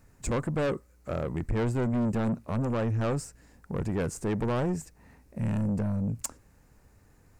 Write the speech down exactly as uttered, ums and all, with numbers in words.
talk about uh, repairs that are being done on the lighthouse or to get it stabilized, and um,